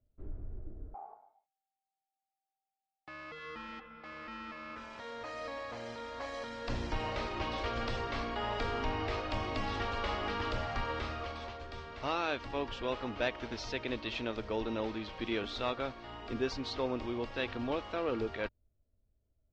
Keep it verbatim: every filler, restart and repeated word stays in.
Hi folks, welcome back to the second edition of the Golden Oldies video saga. In this installment we will take a more thorough look at